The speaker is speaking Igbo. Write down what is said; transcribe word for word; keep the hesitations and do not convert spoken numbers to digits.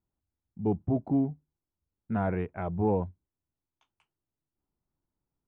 bụ puku narị abụọ.